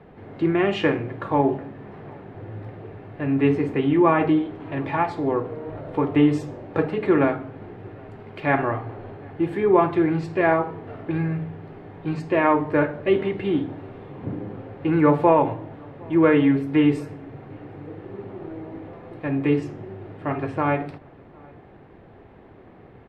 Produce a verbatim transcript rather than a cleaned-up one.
dimension code, and this is the U I D and password for this particular camera. If you want to install in, install the app in your phone, you will use this and this from the side.